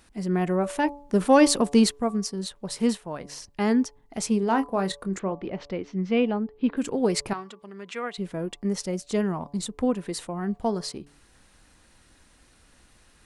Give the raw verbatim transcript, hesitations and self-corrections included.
As a matter of fact, the voice of these provinces was his voice, and, as he likewise controlled the estates in Zeeland, he could always count upon a majority vote in the States General in support of his foreign policy.